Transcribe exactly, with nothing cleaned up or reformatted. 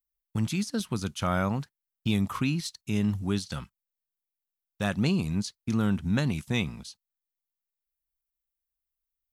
When Jesus was a child, he increased in wisdom. That means he learned many things.